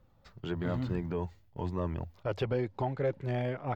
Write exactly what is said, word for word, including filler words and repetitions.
že by nám to niekto oznámil. A tebe konkrétne,